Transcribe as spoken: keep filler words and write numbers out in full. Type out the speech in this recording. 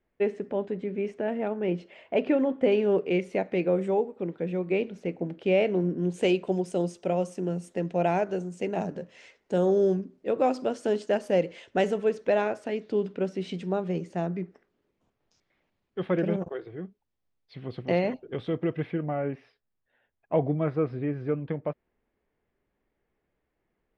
Desse ponto de vista, realmente. É que eu não tenho esse apego ao jogo, que eu nunca joguei, não sei como que é, não, não sei como são as próximas temporadas, não sei nada. Então, eu gosto bastante da série, mas eu vou esperar sair tudo pra eu assistir de uma vez, sabe? Eu faria a mesma Pronto. coisa, viu? Se você fosse É? você. Eu sou, eu prefiro mais. Algumas das vezes eu não tenho paciência.